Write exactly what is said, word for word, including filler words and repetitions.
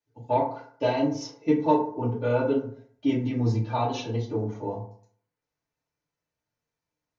Rock, Dance, Hip-Hop und Urban geben die musikalische Richtung vor.